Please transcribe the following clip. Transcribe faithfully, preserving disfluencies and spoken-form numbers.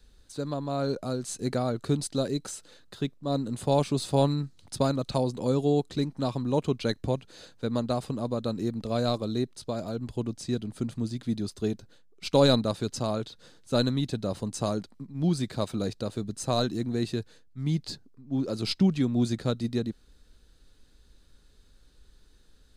Wenn man mal als, egal, Künstler X, kriegt man einen Vorschuss von zweihunderttausend Euro, klingt nach einem Lotto-Jackpot. Wenn man davon aber dann eben drei Jahre lebt, zwei Alben produziert und fünf Musikvideos dreht, Steuern dafür zahlt, seine Miete davon zahlt, Musiker vielleicht dafür bezahlt, irgendwelche Miet, also Studiomusiker, die dir die